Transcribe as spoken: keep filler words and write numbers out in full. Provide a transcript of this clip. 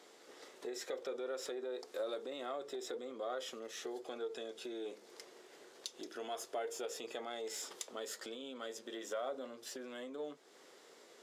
Esse captador, a saída ela é bem alta e esse é bem baixo. No show, quando eu tenho que ir para umas partes assim que é mais, mais clean, mais brisado, eu não preciso nem de um,